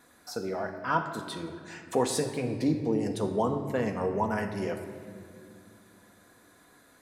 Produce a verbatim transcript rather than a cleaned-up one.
Our aptitude for sinking deeply into one thing or one idea